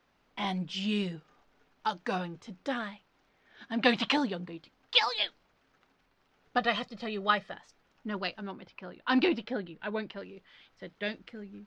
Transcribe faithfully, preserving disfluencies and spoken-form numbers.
And you are going to die. I'm going to kill you. I'm going to kill you. But I have to tell you why first. No, wait, I'm not meant to kill you. I'm going to kill you. I won't kill you. So don't kill you.